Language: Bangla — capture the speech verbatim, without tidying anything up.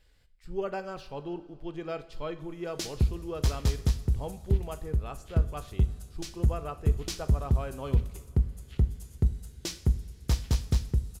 চুয়াডাঙ্গা সদর উপজেলার ছয়ঘরিয়া বর্ষলুয়া গ্রামের ধমপুল মাঠের রাস্তার পাশে শুক্রবার রাতে হত্যা করা হয় নয়নকে।